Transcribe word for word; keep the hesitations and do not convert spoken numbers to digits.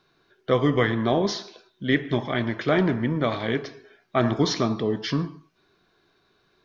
Darüber hinaus lebt noch eine kleine Minderheit an Russlanddeutschen.